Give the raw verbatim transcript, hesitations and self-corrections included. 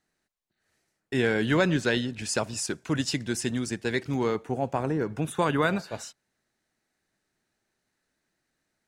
Et euh, Yohann Usaï du service politique de CNews est avec nous euh, pour en parler. Bonsoir Yohann. Bonsoir.